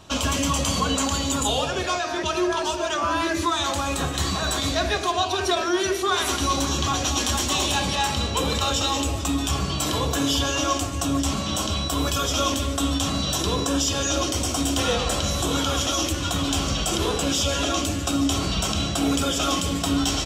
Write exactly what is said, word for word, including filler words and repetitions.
Oh, let me go everybody who come up with a real friend. If you come up with a real friend, when we touch down, open shell you. When we touch down, open shell you. When we touch down, open shell you. When we touch down.